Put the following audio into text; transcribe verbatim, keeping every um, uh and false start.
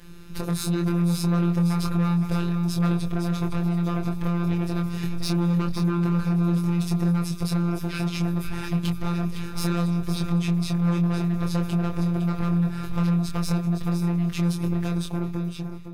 Тогда следовало за самолетом Москва, далее на самолете произошло падение бородов двигателя. Всего на борт команды находилось двести тринадцать пассажиров и шесть членов экипажа. Сразу же после получения сигнала аварийной посадки на направлены пожарно-спасательные с подразделением ЧС и бригады скорой помощи.